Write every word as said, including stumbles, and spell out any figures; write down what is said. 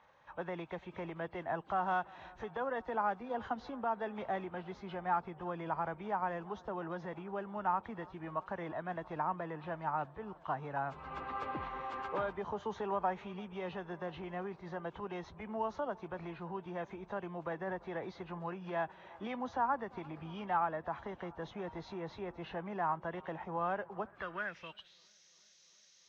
وذلك في كلمة ألقاها في الدورة العادية الخمسين بعد المئة لمجلس جامعة الدول العربية على المستوى الوزاري والمنعقدة بمقر الأمانة العامة للجامعة بالقاهرة. وبخصوص الوضع في ليبيا، جدد الجناوي التزام تونس بمواصلة بذل جهودها في إطار مبادرة رئيس الجمهورية لمساعدة الليبيين على تحقيق التسوية السياسية الشاملة عن طريق الحوار والتوافق.